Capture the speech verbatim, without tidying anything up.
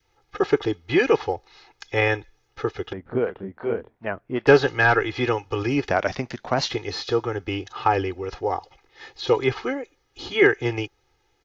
perfectly beautiful and perfectly good. good. Now, it doesn't matter if you don't believe that. I think the question is still going to be highly worthwhile. So if we're here in the